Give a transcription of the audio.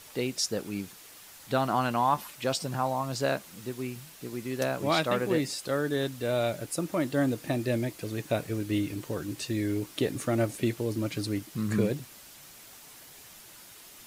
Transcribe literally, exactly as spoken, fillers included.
dates that we've done on and off. Justin, how long is that? Did we did we do that? Well, we started I think we it. started uh, at some point during the pandemic because we thought it would be important to get in front of people as much as we mm-hmm. could.